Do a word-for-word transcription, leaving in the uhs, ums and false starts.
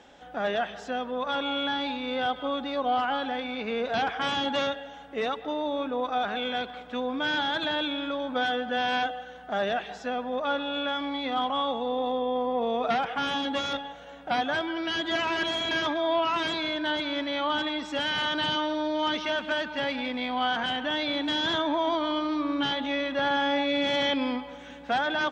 أيحسب أن لن يقدر عليه أحد يقول أهلكت مالا لبدا أيحسب أن لم يره أحد ألم نجعل له عينين ولسانا وشفتين وهديناه النجدين فلا